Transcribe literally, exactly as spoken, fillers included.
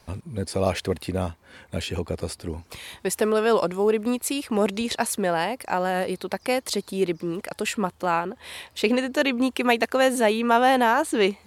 necelá čtvrtina našeho katastru. Vy jste mluvil o dvou rybnících, Mordýř a Smilek, ale je tu také třetí rybník, a to Šmatlán. Všechny tyto rybníky mají takové zajímavé názvy.